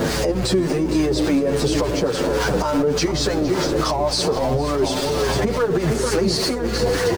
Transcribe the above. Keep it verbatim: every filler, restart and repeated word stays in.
into the E S B infrastructure and reducing costs for homeowners. People are being fleeced here.